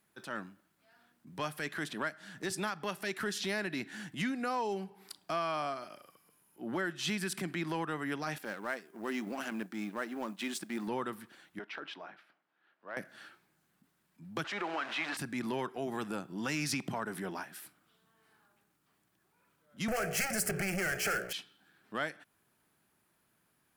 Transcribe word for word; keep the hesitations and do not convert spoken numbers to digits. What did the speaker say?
the term. Buffet Christian, right? It's not buffet Christianity. You know uh, where Jesus can be Lord over your life at, right? Where you want him to be, right? You want Jesus to be Lord of your church life, right? But you don't want Jesus to be Lord over the lazy part of your life. You want Jesus to be here in church, right?